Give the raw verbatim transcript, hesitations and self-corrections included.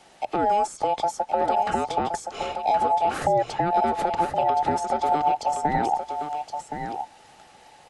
In these stages of building projects, every careful time and effort has been invested in their design.